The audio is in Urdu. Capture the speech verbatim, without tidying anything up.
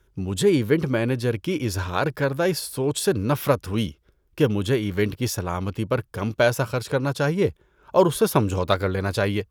مجھے ایونٹ مینیجر کی اظہار کردہ اس سوچ سے نفرت ہوئی کہ مجھے ایونٹ کی سلامتی پر کم پیسہ خرچ کرنا چاہیے اور اس سے سمجھوتہ کر لینا چاہیے۔